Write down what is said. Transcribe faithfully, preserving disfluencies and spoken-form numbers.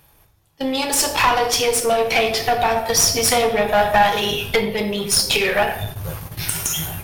The municipality is located above the Suze River valley in Bernice, Jura.